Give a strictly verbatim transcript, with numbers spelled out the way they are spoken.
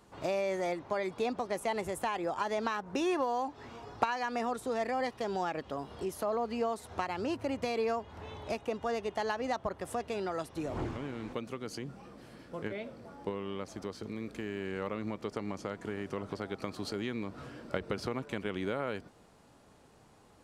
eh, el, por el tiempo que sea necesario. Además, vivo paga mejor sus errores que muerto. Y solo Dios, para mi criterio, es quien puede quitar la vida porque fue quien nos los dio. Yo encuentro que sí. ¿Por qué? Eh, por la situación en que ahora mismo todas estas masacres y todas las cosas que están sucediendo, hay personas que en realidad